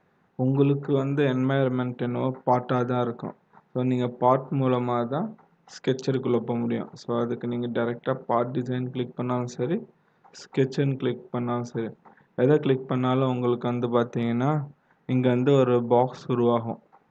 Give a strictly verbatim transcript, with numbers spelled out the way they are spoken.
உங்களுக்கு வந்து என்வாயர்மெண்ட் என்னவோ பார்ட்டாக தான் இருக்கும். ஸோ நீங்கள் பார்ட் மூலமாக தான் ஸ்கெட்சருக்குள்ளே போக முடியும். ஸோ அதுக்கு நீங்கள் டைரெக்டாக பார்ட் டிசைன் கிளிக் பண்ணாலும் சரி, ஸ்கெட்சுன்னு கிளிக் பண்ணாலும் சரி, எதை கிளிக் பண்ணாலும் உங்களுக்கு வந்து பார்த்தீங்கன்னா இங்கே வந்து ஒரு பாக்ஸ் உருவாகும்.